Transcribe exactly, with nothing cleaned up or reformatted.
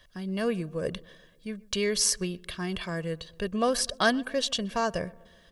I know you would, you dear, sweet, kind-hearted, but most unchristian father.